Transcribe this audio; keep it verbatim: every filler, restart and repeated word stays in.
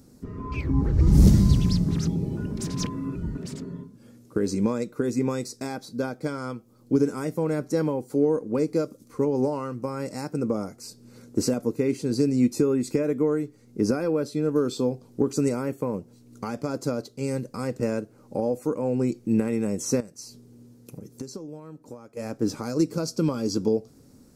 Crazy Mike, crazy mikes apps dot com, with an iPhone app demo for Wake Up Pro Alarm by App in the Box. This application is in the utilities category, is iOS universal, works on the iPhone, iPod Touch, and iPad, all for only ninety-nine cents. All right, this alarm clock app is highly customizable